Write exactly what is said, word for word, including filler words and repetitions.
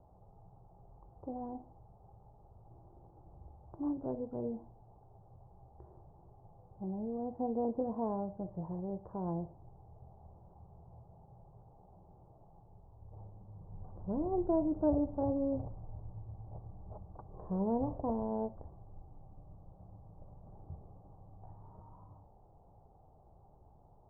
Good. Come on, buddy, buddy. I know you want to come down to the house and say hi to Kai. Come on, buddy, buddy, buddy. Come on up.